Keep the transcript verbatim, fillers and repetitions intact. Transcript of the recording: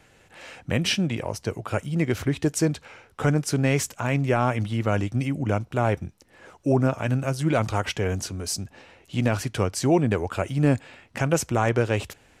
Menschen, die aus der Ukraine geflüchtet sind, können zunächst ein Jahr im jeweiligen E U-Land bleiben, ohne einen Asylantrag stellen zu müssen. Je nach Situation in der Ukraine kann das Bleiberecht